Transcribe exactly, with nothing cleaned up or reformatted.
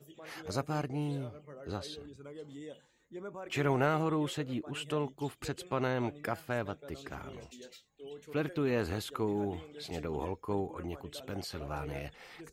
A za pár dní zase. Čirou náhodou sedí u stolku v předspaném Café Vatikánu. Flirtuje s hezkou, snědou holkou od někud z Pensylvánie,